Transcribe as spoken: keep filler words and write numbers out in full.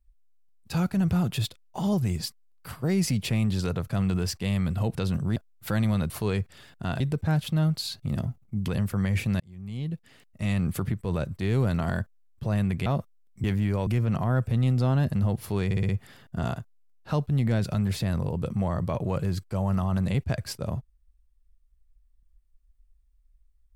talking about just all these crazy changes that have come to this game, and hope doesn't read for anyone that fully uh, read the patch notes, you know, the information that you need. And for people that do and are playing the game out, give you all given our opinions on it, and hopefully uh, helping you guys understand a little bit more about what is going on in Apex though.